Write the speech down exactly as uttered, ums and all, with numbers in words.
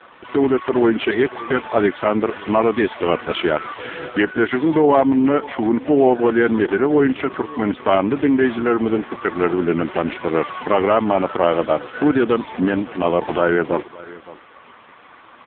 Döwletler boýunça ekspert Aleksandr Nalodeskov gatnaşýar. Gepleşigiň dowamyny şu gün gowy bolan mesele boýunça Türkmenistanly dinleýijilerimizin pikirleri bilen tanışdyrar. Programmany Pragadan, studiýadan men Nazar Hudaýberdi.